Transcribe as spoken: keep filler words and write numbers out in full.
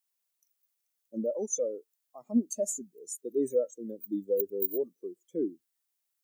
And they're also, I haven't tested this, but these are actually meant to be very, very waterproof too.